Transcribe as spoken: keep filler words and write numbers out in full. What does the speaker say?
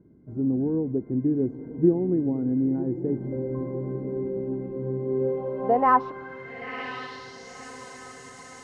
in the world that can do this, the only one in the United States. The national